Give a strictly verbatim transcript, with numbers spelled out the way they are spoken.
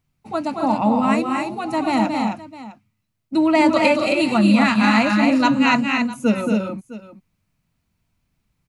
ควรจะเกาะเอาไว้ไหมควรจะแบบดูแลตัวเองให้ดีกว่านี้อะไอซ์รับงานเสริม